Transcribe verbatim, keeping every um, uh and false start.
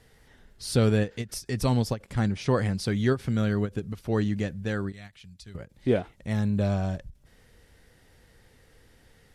so that it's it's almost like a kind of shorthand. So you're familiar with it before you get their reaction to it. Yeah. And uh,